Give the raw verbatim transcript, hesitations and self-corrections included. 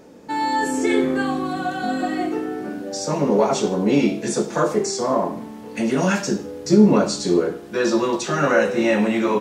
Someone to Watch Over Me, it's a perfect song. And you don't have to do much to it. There's a little turnaround at the end when you go,